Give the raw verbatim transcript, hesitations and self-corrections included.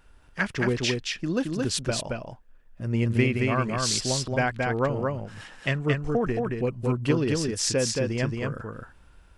After, After which, which he lifted, he lifted the, spell, the spell, and the invading, and the invading army slunk, slunk back, back to Rome, Rome and reported, reported what Vergilius had said, said to the emperor. The emperor.